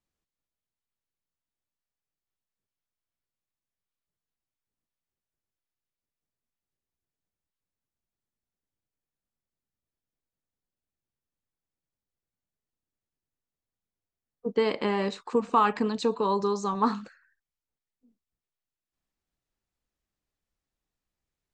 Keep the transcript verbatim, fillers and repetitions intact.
Bir de e, şu kur farkının çok olduğu zaman.